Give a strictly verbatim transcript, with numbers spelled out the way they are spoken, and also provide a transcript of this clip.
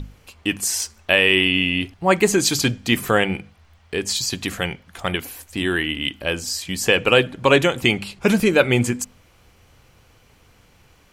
it's a... Well, I guess it's just a different... It's just a different kind of theory, as you said. But I but I don't think I don't think that means it's